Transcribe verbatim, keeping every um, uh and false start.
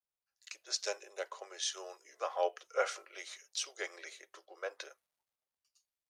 Gibt es denn in der Kommission überhaupt öffentlich zugängliche Dokumente?